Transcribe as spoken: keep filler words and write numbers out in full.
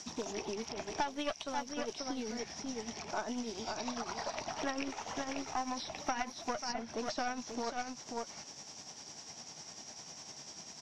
Probably up to like here, here, on me, on me. And I'm, and I'm almost five foot something, so I'm four, so I'm four.